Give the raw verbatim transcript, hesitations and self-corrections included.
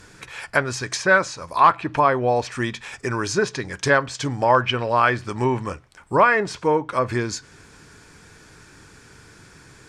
and the success of Occupy Wall Street in resisting attempts to marginalize the movement. Ryan spoke of his